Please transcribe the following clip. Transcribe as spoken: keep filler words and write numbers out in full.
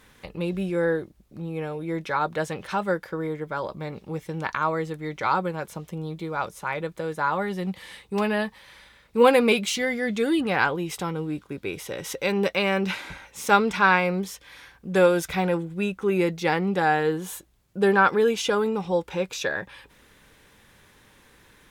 Maybe your, you know, your job doesn't cover career development within the hours of your job, and that's something you do outside of those hours, and you want to you want to make sure you're doing it at least on a weekly basis. And and sometimes those kind of weekly agendas, they're not really showing the whole picture.